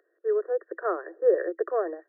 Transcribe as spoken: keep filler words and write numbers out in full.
You will take the car here at the corner.